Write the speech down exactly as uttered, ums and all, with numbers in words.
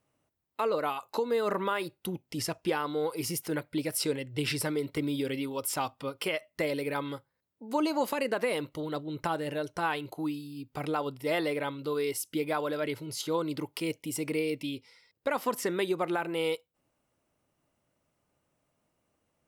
Allora, come ormai tutti sappiamo, esiste un'applicazione decisamente migliore di WhatsApp, che è Telegram. Volevo fare da tempo una puntata in realtà in cui parlavo di Telegram, dove spiegavo le varie funzioni, trucchetti, segreti, però forse è meglio parlarne